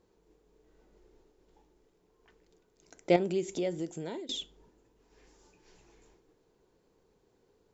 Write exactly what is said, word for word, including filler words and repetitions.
ты английский язык знаешь